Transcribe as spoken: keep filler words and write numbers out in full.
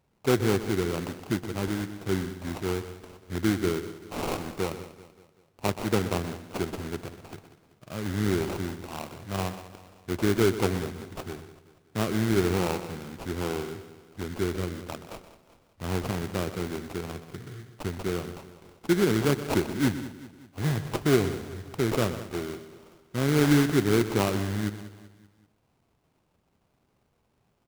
在田野式的蓝绿色，它就是可以比如说你绿的时段，它自动帮你选出一个展现。啊，云野是它的，那有些对功能不对。那云野的话，可能之后研究到一半，然后上一代再研究它选这样。最近有一个叫简域，好像对对战对，然后因为 YouTube 会加音域。